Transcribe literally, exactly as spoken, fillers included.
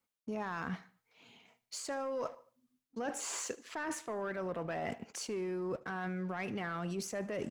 Yeah. So let's fast forward a little bit to um, right now. You said that